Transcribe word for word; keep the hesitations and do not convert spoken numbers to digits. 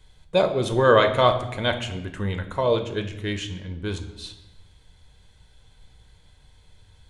That was where I caught the connection between a college education and business.